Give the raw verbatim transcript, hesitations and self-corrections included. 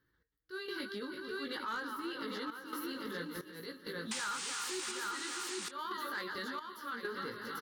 تُہۍ ہیٚکِو کُنہِ عارضی ایجنسی سۭتۍ رٲبطہٕ کٔرِتھ یا جاب سائٹن ژھانڈو دِتھ